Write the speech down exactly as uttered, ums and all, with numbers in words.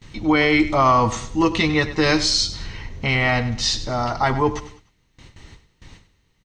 way of looking at this, and uh, I will